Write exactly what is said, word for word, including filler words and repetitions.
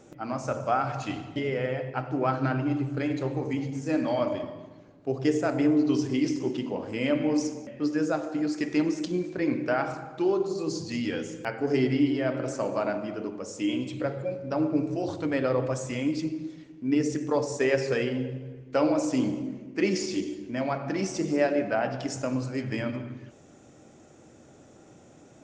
a nossa parte, que é atuar na linha de frente ao covid dezenove, porque sabemos dos riscos que corremos, dos desafios que temos que enfrentar todos os dias. A correria para salvar a vida do paciente, para dar um conforto melhor ao paciente nesse processo aí tão assim, triste, né? Uma triste realidade que estamos vivendo